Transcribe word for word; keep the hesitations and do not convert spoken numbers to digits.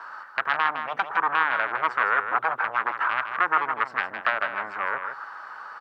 다만 위드 코로나라고 해서 모든 방역을 다 풀어버리는 것은 아니다라면서